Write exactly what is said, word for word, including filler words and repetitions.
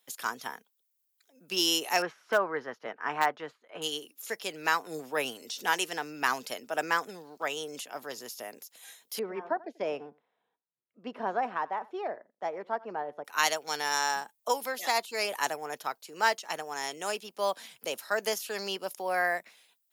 is content. B, I was so resistant. I had just a freaking mountain range, not even a mountain, but a mountain range of resistance to repurposing because I had that fear that you're talking about. It's like, I don't want to oversaturate. I don't want to talk too much. I don't want to annoy people. They've heard this from me before.